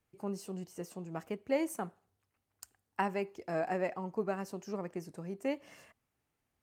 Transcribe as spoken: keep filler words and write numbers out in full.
les conditions d'utilisation du marketplace, avec, euh, avec, en coopération toujours avec les autorités.